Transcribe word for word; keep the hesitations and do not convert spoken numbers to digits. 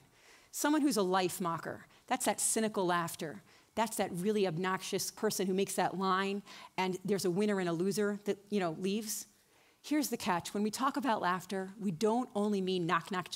Someone who's a life mocker, that's that cynical laughter. That's that really obnoxious person who makes that line and there's a winner and a loser that, you know, leaves. Here's the catch. When we talk about laughter, we don't only mean knock, knock